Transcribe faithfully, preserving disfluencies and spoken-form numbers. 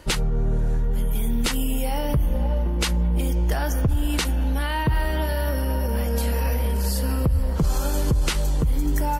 But in the end, it doesn't even matter. I tried so hard and got